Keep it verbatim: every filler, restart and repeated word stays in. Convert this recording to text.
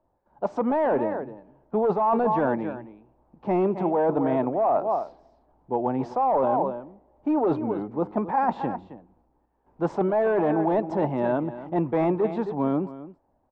A Samaritan who was on a journey came to where the man was, but when he saw him, he was moved with compassion. The Samaritan went to him and bandaged his wounds,